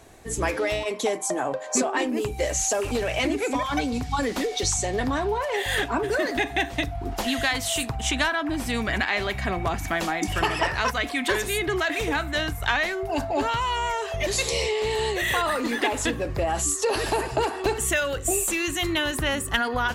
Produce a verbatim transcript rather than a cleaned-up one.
my grandkids know. So I need this. So, you know, any fawning you want to do, just send it my way. I'm good. You guys, she she got on the Zoom and I like kind of lost my mind for a minute. I was like, you just need to let me have this. I ah. Oh, you guys are the best. So Susan knows this, and a lot